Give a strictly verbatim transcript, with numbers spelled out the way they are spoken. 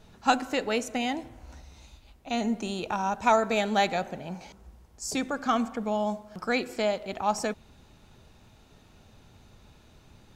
HugFit waistband and the uh, Powerband leg opening. Super comfortable, great fit. It also